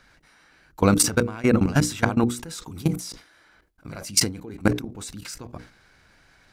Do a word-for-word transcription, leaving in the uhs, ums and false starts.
Kolem sebe má jenom les, žádnou stezku, nic. Vrací se několik metrů po svých stopách.